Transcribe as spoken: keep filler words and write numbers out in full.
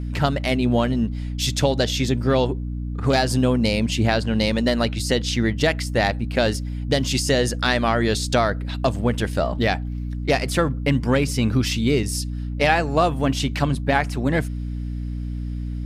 become anyone, and she's told that she's a girl who has no name. She has no name. And then, like you said, she rejects that because then she says, I'm Arya Stark of Winterfell. Yeah. Yeah, it's her embracing who she is. And I love when she comes back to Winterfell